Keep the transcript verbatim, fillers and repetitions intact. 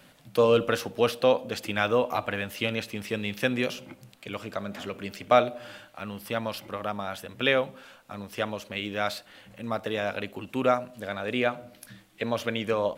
todo el presupuesto destinado a prevención y extinción de incendios, que lógicamente es lo principal. Anunciamos programas de empleo, anunciamos medidas en materia de agricultura, de ganadería. Hemos venido